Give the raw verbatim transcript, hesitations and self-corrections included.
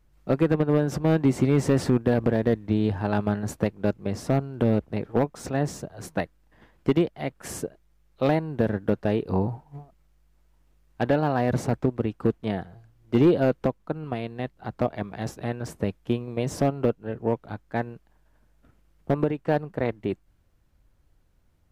Oke teman-teman semua, di sini saya sudah berada di halaman stack dot meson dot network slash stack. Jadi xlender dot i o adalah layer satu berikutnya. Jadi uh, token mainnet atau M S N staking meson dot network akan memberikan kredit